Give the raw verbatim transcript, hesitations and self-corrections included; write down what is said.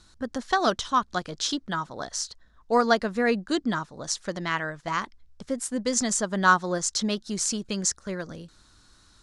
But the fellow talked like a cheap novelist, or like a very good novelist for the matter of that, if it's the business of a novelist to make you see things clearly.